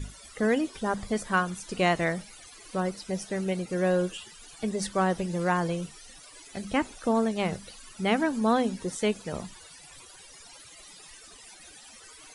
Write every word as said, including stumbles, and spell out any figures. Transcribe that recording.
Curly clapped his hands together, writes Mister Minnie-the-Road in describing the rally, and kept calling out, "Never mind the signal."